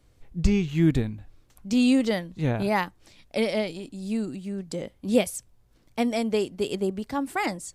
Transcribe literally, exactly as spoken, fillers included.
Die Juden. Die Juden. Yeah. Yeah. Uh, uh, you, you, yes. And and they, they, they become friends.